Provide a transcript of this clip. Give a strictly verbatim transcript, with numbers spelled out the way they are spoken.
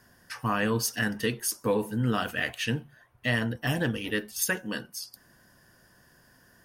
Trial's antics both in live-action and animated segments.